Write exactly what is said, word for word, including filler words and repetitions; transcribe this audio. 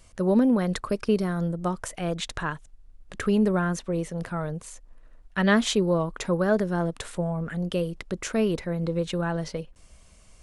The woman went quickly down the box-edged path between the raspberries and currants, and as she walked, her well-developed form and gait betrayed her individuality.